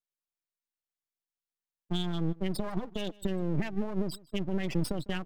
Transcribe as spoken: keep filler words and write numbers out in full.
Um, and so I hope to, to have more of this information sussed out